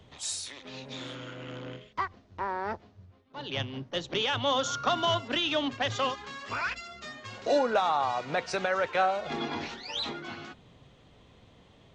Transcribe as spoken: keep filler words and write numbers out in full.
Valientes brillamos como brilla un peso. Hola, Mex America.